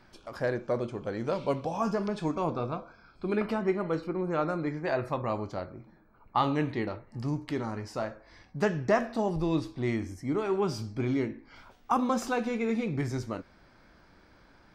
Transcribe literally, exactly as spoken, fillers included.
खैर इतना तो छोटा नहीं था, पर बहुत जब मैं छोटा होता था तो मैंने क्या देखा बचपन में, मुझे याद है हम देखते थे अल्फा ब्रावो चार्ली, आंगन टेढ़ा, धूप किनारे, साए, the depth of those pledge, you know, it was brilliant. अब मसला क्या है कि देखिए एक बिजनेसमैन